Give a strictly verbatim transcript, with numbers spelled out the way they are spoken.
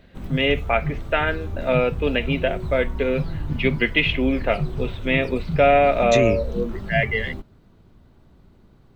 में पाकिस्तान अ, तो नहीं था बट जो ब्रिटिश रूल था उसमें उसका अ, जी। वो दिखाया गया है।